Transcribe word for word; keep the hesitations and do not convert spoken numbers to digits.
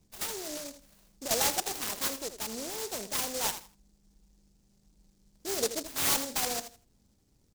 ไม่มีเดี๋ยวเราก็ไปหาทำผิดกันไม่สนใจหรอกนี่เดี๋ยวกูพามึงไปเลย